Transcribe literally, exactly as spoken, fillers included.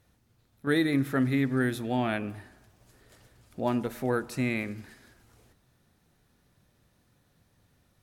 Reading from Hebrews one, one to fourteen.